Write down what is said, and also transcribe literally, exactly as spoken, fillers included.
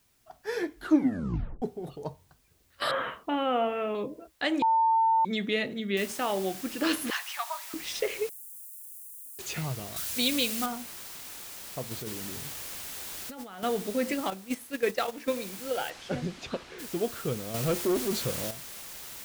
酷。哦，哎你你别你别笑，我不知道四大天王有谁。恰当。黎明吗？他不是黎明。那完了，我不会正好第四个叫不出名字来。怎么可能啊？他郭富城啊。